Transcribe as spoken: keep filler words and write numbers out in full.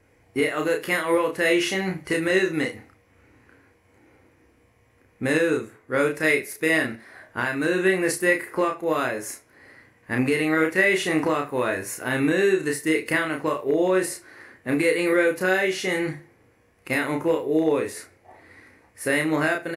Yeah, I'll go counter rotation to movement. Move, rotate, spin. I'm moving the stick clockwise. I'm getting rotation clockwise. I move the stick counterclockwise. I'm getting rotation counterclockwise. Same will happen